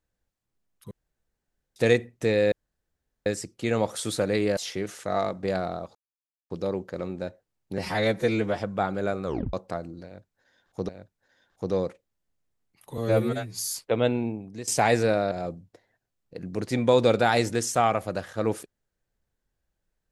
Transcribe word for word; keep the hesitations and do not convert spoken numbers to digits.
اشتريت آه، سكينة مخصوصة ليا شيف بيها خضار والكلام ده، من الحاجات اللي بحب اعملها انا بقطع الخضار خضار. كمان كويس. كمان لسه عايز البروتين باودر ده، عايز لسه اعرف ادخله في